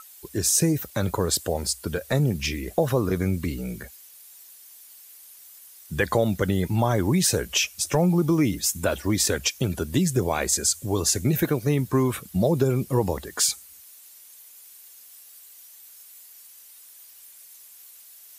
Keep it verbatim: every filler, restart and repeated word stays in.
is safe and corresponds to the energy of a living being. The company MyResearch strongly believes that research into these devices will significantly improve modern robotics.